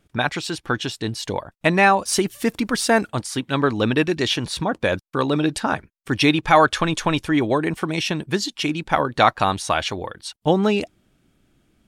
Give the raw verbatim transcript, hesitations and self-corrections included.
mattresses purchased in-store. And now, save fifty percent on Sleep Number limited edition smart beds for a limited time. For J D Power twenty twenty-three award information, visit j d power dot com slash awards. Only